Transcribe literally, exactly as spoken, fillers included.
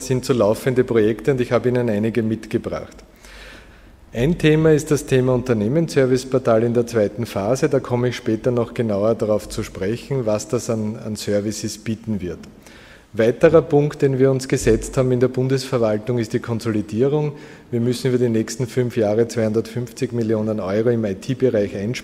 Das sind so laufende Projekte und ich habe Ihnen einige mitgebracht. Ein Thema ist das Thema Unternehmensserviceportal in der zweiten Phase. Da komme ich später noch genauer darauf zu sprechen, was das an, an Services bieten wird. Weiterer Punkt, den wir uns gesetzt haben in der Bundesverwaltung, ist die Konsolidierung. Wir müssen über die nächsten fünf Jahre zweihundertfünfzig Millionen Euro im I T-Bereich einsparen.